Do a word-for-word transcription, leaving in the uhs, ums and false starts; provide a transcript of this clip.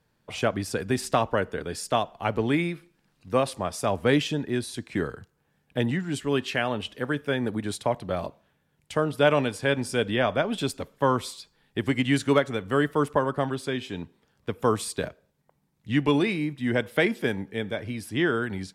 shall be saved. They stop right there. They stop, I believe, thus my salvation is secure. And you just really challenged everything that we just talked about, turns that on its head and said, yeah, that was just the first, if we could use, go back to that very first part of our conversation, the first step. You believed, you had faith in, in that he's here and he's